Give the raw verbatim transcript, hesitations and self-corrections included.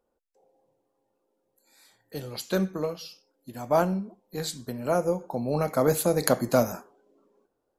En los templos, Iraván es venerado como una cabeza decapitada.